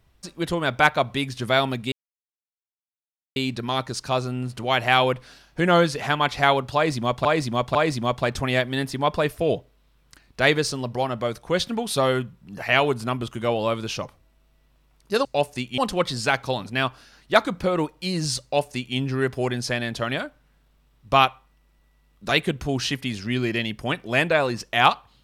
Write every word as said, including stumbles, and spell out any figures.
We're talking about backup bigs, JaVale McGee, DeMarcus Cousins, Dwight Howard. Who knows how much Howard plays? He might play, he might play, he might play twenty-eight minutes, he might play four. Davis and LeBron are both questionable, so Howard's numbers could go all over the shop. The other off the I want to watch is Zach Collins. Now, Jakob Poeltl is off the injury report in San Antonio, but they could pull shifties really at any point. Landale is out.